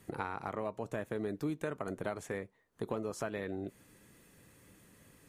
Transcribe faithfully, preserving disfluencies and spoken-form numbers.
a arroba posta F M en Twitter para enterarse de cuándo salen